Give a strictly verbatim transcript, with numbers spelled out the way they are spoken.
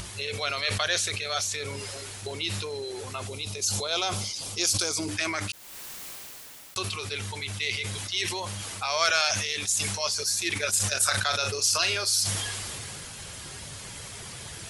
Eh, bueno, me parece que va a ser un, un bonito, una bonita escuela. Esto es un tema que nosotros del comité ejecutivo, ahora el simposio SIRGAS es a cada dos años.